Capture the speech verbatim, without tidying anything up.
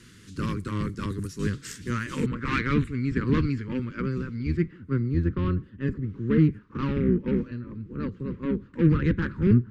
Dog, dog, dog, and whistle. You know, you're like, oh my god, I listen to music. I love music. Oh my, I'm gonna have music. I'm gonna have music on, and it's gonna be great. Oh, oh, and um, what else? What else? Oh, oh, when I get back home,